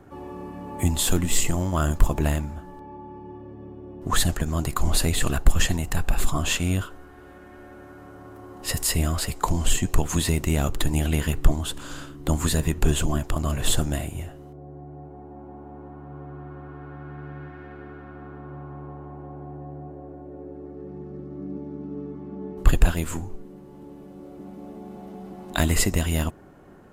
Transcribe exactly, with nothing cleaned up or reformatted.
une solution à un problème ou simplement des conseils sur la prochaine étape à franchir, cette séance est conçue pour vous aider à obtenir les réponses dont vous avez besoin pendant le sommeil. Préparez-vous à laisser derrière